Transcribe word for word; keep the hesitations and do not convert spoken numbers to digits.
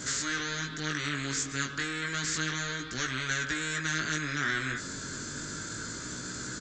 الصراط المستقيم صراط الذين أنعمت